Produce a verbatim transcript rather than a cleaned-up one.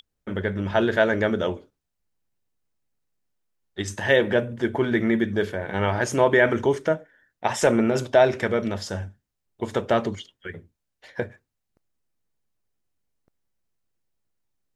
بجد المحل فعلا جامد قوي. يستحق بجد كل جنيه بيدفع. انا بحس ان هو بيعمل كفته احسن من الناس بتاع الكباب نفسها. الكفته بتاعته مش طبيعيه.